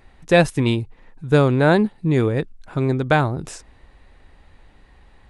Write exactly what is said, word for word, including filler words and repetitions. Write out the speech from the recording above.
Destiny, though none knew it, hung in the balance.